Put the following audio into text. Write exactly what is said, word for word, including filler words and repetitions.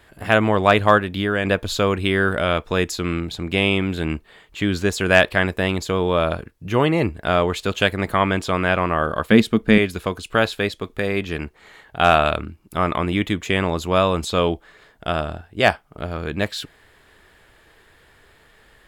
had a more lighthearted year-end episode here, uh, played some some games and choose this or that kind of thing, and so uh, join in. Uh, we're still checking the comments on that on our, our Facebook page, the Focus Press Facebook page, and um, on, on the YouTube channel as well, and so, uh, yeah, uh, next...